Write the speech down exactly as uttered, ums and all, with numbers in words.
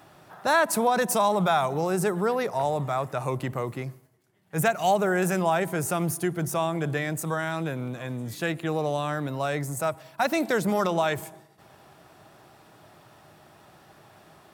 That's what it's all about. Well, is it really all about the hokey pokey? Is that all there is in life, is some stupid song to dance around and, and shake your little arm and legs and stuff? I think there's more to life